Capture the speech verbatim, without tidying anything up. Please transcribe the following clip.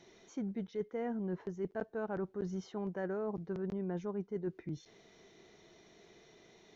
Le déficit budgétaire ne faisait pas peur à l'opposition d'alors, devenue majorité depuis.